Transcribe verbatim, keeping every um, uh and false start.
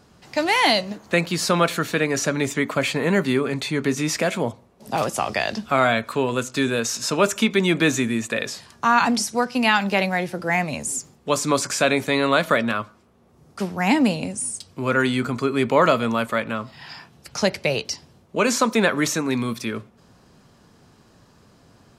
Come in. Thank you so much for fitting a seventy-three question interview into your busy schedule. Oh, it's all good. All right, cool. Let's do this. So what's keeping you busy these days? Uh, I'm just working out and getting ready for Grammys. What's the most exciting thing in life right now? Grammys. What are you completely bored of in life right now? Clickbait. What is something that recently moved you?